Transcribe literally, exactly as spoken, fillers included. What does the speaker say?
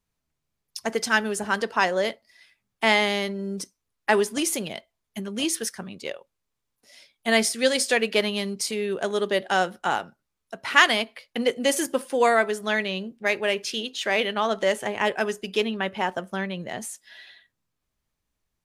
at the time it was a Honda Pilot, and I was leasing it, and the lease was coming due. And I really started getting into a little bit of um, a panic. And th- this is before I was learning, right, what I teach, right? And all of this, I, I, I was beginning my path of learning this.